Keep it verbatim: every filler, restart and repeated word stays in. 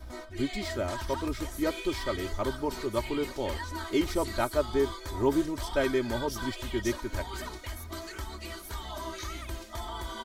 ব্রিটিশরা সতেরোশো তিয়াত্তর সালে ভারতবর্ষ দখলের পর এইসব ডাকাতদের রবিনহুড স্টাইলে মহৎ দৃষ্টিতে দেখতে থাকে।